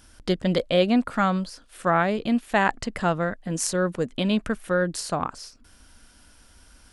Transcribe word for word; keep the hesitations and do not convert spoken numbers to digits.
Dip into egg and crumbs, fry in fat to cover, and serve with any preferred sauce.